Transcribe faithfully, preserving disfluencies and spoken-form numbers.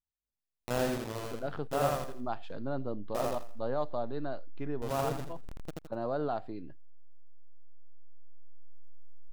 في ايوه. الاخر طلع لا. فطير محشي، قال لنا ده انتوا ضيعتوا علينا كيلو وبعد بطاطا كان هيولع فينا.